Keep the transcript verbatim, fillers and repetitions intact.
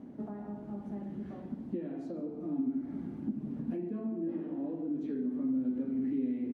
by outside people? Yeah, so um, I don't know all of the material from the W P A